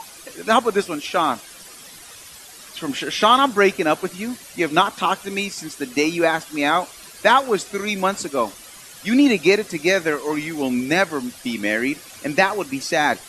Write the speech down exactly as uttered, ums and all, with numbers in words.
How about this one, Sean? It's from Sean, I'm breaking up with you. You have not talked to me since the day you asked me out. That was three months ago. You need to get it together or you will never be married, and that would be sad.